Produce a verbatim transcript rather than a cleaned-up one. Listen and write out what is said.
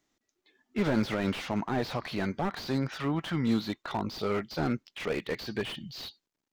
Events range from ice hockey and boxing through to music concerts and trade exhibitions.